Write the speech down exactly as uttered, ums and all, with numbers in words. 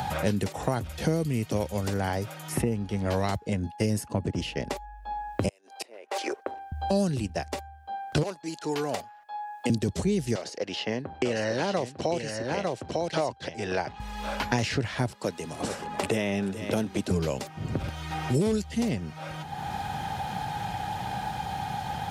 and the crack Terminator online singing a rap and dance competition. And thank you. Only that. Don't be too long. In the previous edition, a lot of participants, a lot of talked a lot. I should have cut them off. Then, then don't be too long. Rule ten.